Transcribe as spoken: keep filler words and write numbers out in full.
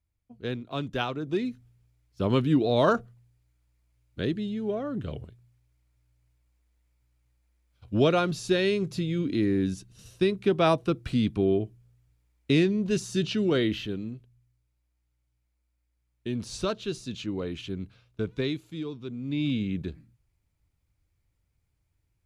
And undoubtedly, some of you are. Maybe you are going. What I'm saying to you is think about the people in the situation, in such a situation that they feel the need